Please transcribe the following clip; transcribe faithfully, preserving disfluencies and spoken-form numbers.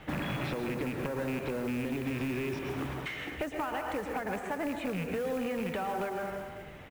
so we can prevent uh, many diseases. His product is part of a seventy-two billion dollars